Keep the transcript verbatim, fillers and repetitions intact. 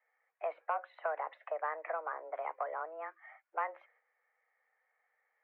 Els pocs sòrabs que van romandre a Polònia van